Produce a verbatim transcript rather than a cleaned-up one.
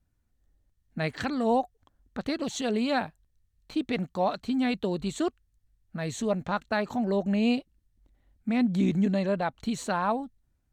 ในขั้นโลกประเทศออสเตรเลียที่เป็นเกาะที่ใหญ่โตที่สุดในส่วนภาคใต้ของโลกนี้แม้นยืนอยู่ในระดับที่ยี่สิบ